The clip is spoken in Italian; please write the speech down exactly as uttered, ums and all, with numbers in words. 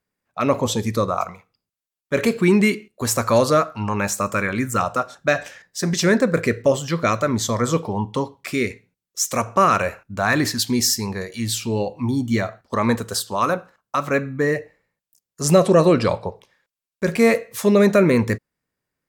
hanno acconsentito a darmi. Perché quindi questa cosa non è stata realizzata? Beh, semplicemente perché post giocata mi sono reso conto che strappare da Alice is Missing il suo media puramente testuale avrebbe snaturato il gioco. Perché fondamentalmente